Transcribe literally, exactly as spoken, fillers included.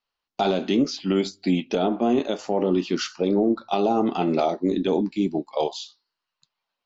Allerdings löst die dabei erforderliche Sprengung Alarmanlagen in der Umgebung aus.